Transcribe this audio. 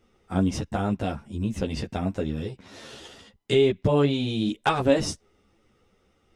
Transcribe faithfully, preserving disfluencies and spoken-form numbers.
anni settanta, inizio anni settanta direi, e poi Harvest,